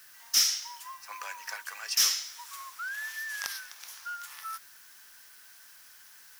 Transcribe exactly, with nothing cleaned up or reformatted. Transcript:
선반이 깔끔하죠?